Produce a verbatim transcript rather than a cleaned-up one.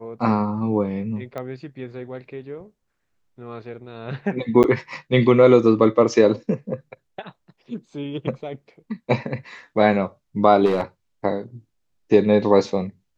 Otro. Ah, bueno. En cambio, si piensa igual que yo, no va a hacer nada. Ningú- ninguno de los dos va al parcial. Sí, exacto. Bueno, válida. Ah, tienes razón.